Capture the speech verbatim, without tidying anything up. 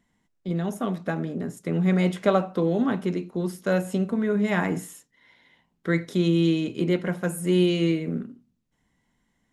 E não são vitaminas. Tem um remédio que ela toma que ele custa cinco mil reais, porque ele é para fazer